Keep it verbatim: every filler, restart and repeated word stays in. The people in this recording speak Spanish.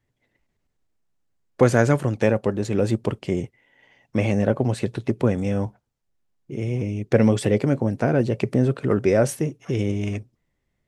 Pues a esa frontera, por decirlo así, porque me genera como cierto tipo de miedo. Eh, pero me gustaría que me comentaras, ya que pienso que lo olvidaste, eh,